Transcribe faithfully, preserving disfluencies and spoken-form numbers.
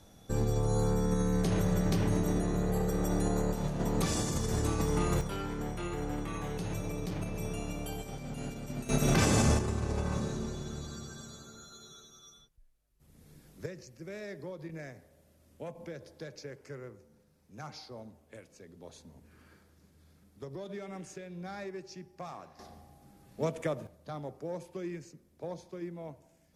Već dve godine opet teče krv našom Herceg Bosnom. Dogodio nam se najveći pad otkad tamo postoji, postojimo